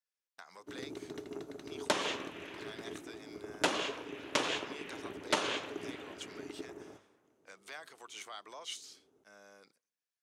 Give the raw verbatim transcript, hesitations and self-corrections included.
Ja, en wat bleek? Niet goed. Er zijn echt in uh, Amerika gaat het beter, in Nederland zo'n beetje. Uh, werken wordt er zwaar belast. Uh,